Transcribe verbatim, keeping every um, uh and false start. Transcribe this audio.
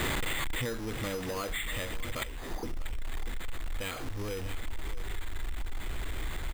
paired with my Logitech device that would